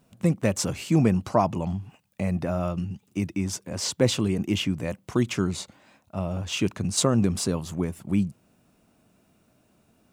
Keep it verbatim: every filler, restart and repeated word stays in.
think that's a human problem, and um, it is especially an issue that preachers uh, should concern themselves with. We